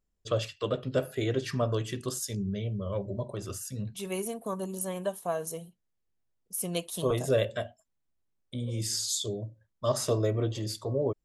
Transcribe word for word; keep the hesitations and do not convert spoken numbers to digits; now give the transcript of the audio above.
Eu acho que toda quinta-feira tinha uma noite do cinema, alguma coisa assim. De vez em quando eles ainda fazem Cine Pois Quinta. é, é, isso. Nossa, eu lembro disso como hoje.